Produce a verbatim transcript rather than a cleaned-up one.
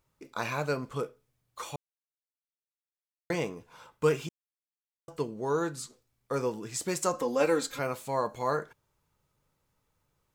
I have him put car ring, but he the words or the he spaced out the letters kind of far apart.